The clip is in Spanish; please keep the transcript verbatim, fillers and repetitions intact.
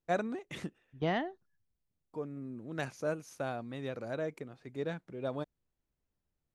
carne ¿Ya? con una salsa media rara que no sé qué era, pero era buena.